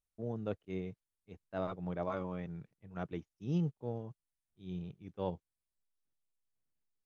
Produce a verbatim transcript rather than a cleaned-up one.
mundos, que estaba como grabado en, en una Play cinco y, y todo.